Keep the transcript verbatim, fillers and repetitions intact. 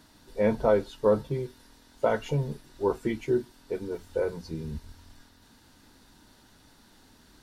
Anti-Scrunti faction were featured in the fanzine.